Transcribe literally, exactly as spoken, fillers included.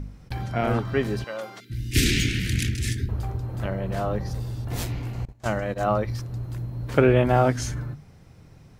Uh, the previous round. Alright, Alex. Alright, Alex. Put it in, Alex.